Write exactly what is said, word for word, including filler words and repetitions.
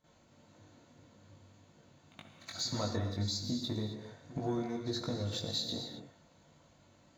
смотреть мстители войны бесконечности